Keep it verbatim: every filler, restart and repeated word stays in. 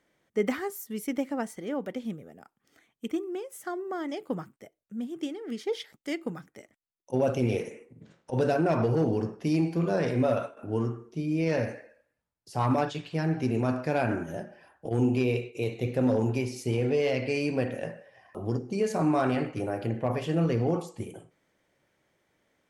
දෙදහස් විසි දෙක වසරේ ඔබට හිමිවෙනවා. ඉතින් මේ සම්මානය කුමක්ද? මෙහි තියෙන විශේෂත්වය කුමක්ද? ඔව් අතිනේ. ඔබ දන්නා බොහෝ වෘත්තීන් තුළ එම වෘත්තීය සමාජිකයන් දිරිමත් කරන්න ඔවුන්ගේ ඒත් එක්කම ඔවුන්ගේ සේවය ඇගීමට වෘත්තීය සම්මානයන් තියෙනවා. ඒ කියන්නේ ප්‍රොෆෙෂනල් එවෝඩ්ස් තියෙනවා.